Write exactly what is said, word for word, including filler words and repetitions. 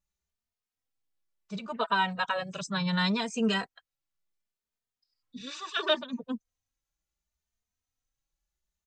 Jadi gue bakalan bakalan terus nanya-nanya sih nggak.